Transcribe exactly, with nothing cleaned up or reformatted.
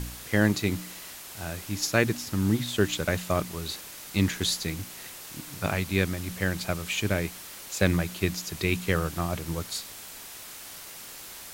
parenting, uh, he cited some research that I thought was interesting. The idea many parents have of should I send my kids to daycare or not, and what's